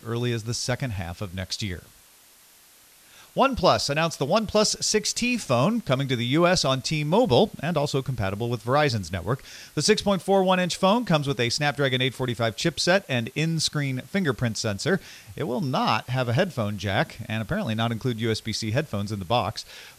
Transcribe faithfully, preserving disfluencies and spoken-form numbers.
early as the second half of next year. OnePlus announced the OnePlus six T phone coming to the U S on T-Mobile and also compatible with Verizon's network. The six point four one inch phone comes with a Snapdragon eight forty-five chipset and in-screen fingerprint sensor. It will not have a headphone jack and apparently not include U S B C headphones in the box.